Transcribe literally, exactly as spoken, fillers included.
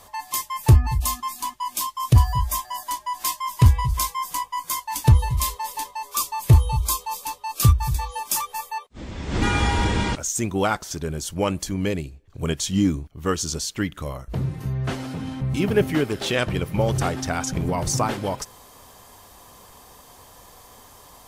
A single accident is one too many when it's you versus a streetcar. Even if you're the champion of multitasking while sidewalks